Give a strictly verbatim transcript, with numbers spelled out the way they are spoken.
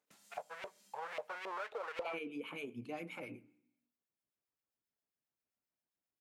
هو معتزل دلوقتي ولا بيلعب؟ حالي حالي لاعب حالي.